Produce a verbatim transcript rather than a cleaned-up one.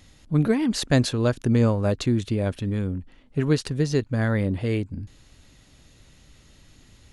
When Graham Spencer left the mill that Tuesday afternoon, it was to visit Marion Hayden.